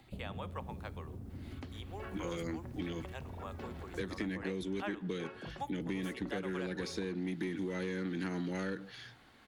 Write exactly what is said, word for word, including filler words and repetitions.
সেয়া মই প্ৰশংসা কৰোঁ। Uh, you know, everything that goes with it, but you know, being a competitor, like I said, me being who I am and how I'm wired,